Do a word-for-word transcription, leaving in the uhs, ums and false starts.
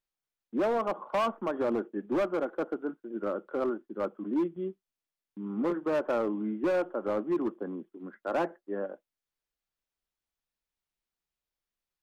یو هغه خاص مجالس دی دوه زره کسه دلته کله چې راټولېږي موږ باید ویزه تدابیر ورته نیسو مشترک